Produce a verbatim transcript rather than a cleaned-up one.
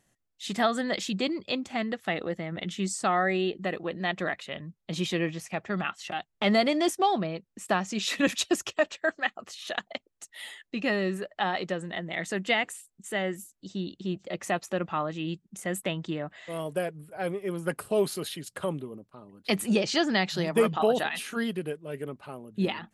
She tells him that she didn't intend to fight with him and she's sorry that it went in that direction and she should have just kept her mouth shut. And then in this moment, Stassi should have just kept her mouth shut because uh, it doesn't end there. So Jax says he he accepts that apology, he says thank you. Well, that I mean, it was the closest she's come to an apology. It's yeah, she doesn't actually ever they apologize. They both treated it like an apology. Yeah.